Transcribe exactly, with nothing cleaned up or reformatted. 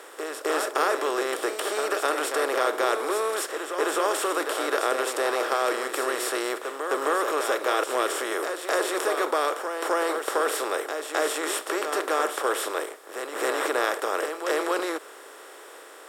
is, is, I believe, the key to understanding how God moves. It is also the key to understanding how you can receive the miracles that God wants for you. As you think about praying personally, as you speak to God personally, then you can act on it. And when you